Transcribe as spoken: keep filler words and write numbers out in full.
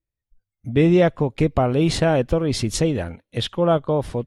Bediako Kepa Leiza etorri zitzaidan, eskolako